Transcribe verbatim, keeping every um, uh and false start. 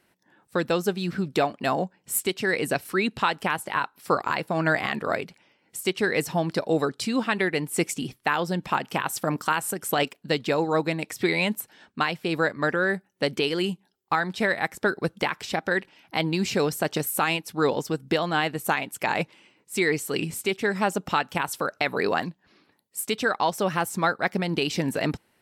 For those of you who don't know, Stitcher is a free podcast app for iPhone or Android. Stitcher is home to over two hundred sixty thousand podcasts from classics like The Joe Rogan Experience, My Favorite Murderer, The Daily, Armchair Expert with Dax Shepard, and new shows such as Science Rules with Bill Nye the Science Guy. Seriously, Stitcher has a podcast for everyone. Stitcher also has smart recommendations and